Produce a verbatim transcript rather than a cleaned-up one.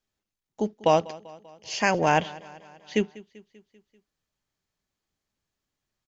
gwybod, llawar, rhyw...